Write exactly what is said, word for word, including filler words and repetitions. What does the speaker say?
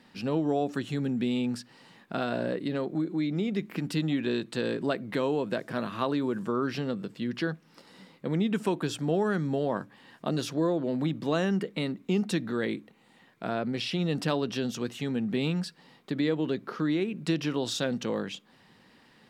There's no role for human beings. Uh, you know, we, we need to continue to, to let go of that kind of Hollywood version of the future. And we need to focus more and more on this world when we blend and integrate uh, machine intelligence with human beings to be able to create digital centaurs